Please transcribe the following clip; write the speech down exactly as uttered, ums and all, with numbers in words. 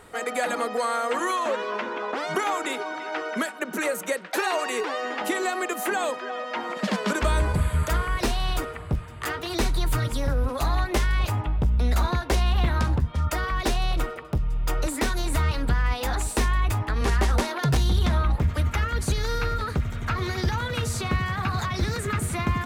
Right, the girl them a go on road. Brody, make the place get cloudy. Kill them with the flow. With the bang. Darling, I've been looking for you all night and all day long. Darling, as long as I am by your side, I'm right where I belong. Without you, I'm a lonely shell. I lose myself.